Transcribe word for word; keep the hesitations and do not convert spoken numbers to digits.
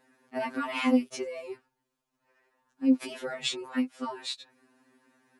I've got a headache today. I'm feverish and quite flushed.